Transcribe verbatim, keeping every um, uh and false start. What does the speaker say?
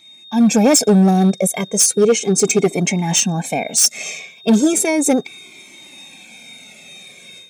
Andreas Umland is at the Swedish Institute of International Affairs, and he says in